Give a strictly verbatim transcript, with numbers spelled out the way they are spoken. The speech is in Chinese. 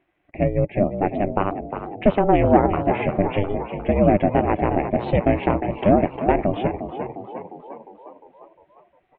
K U 只有三千八，这相当于沃尔玛的十分之一，这意味着在大家买的细分商品只有两三种选择。